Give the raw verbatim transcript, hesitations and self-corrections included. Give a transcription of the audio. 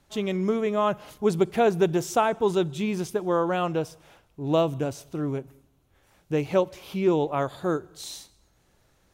and moving on was because the disciples of Jesus that were around us loved us through it. They helped heal our hurts.